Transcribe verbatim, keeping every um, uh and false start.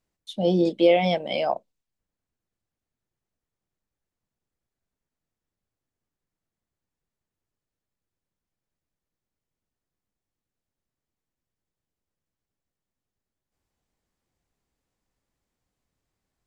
所以别人也没有。